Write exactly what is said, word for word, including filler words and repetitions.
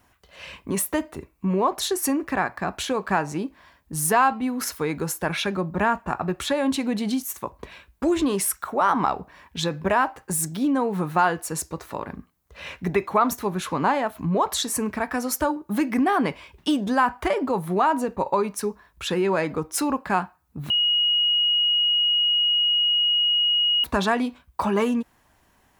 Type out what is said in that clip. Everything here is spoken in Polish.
Niestety, młodszy syn Kraka przy okazji zabił swojego starszego brata, aby przejąć jego dziedzictwo. Później skłamał, że brat zginął w walce z potworem. Gdy kłamstwo wyszło na jaw, młodszy syn Kraka został wygnany i dlatego władzę po ojcu przejęła jego córka. Powtarzali kolejni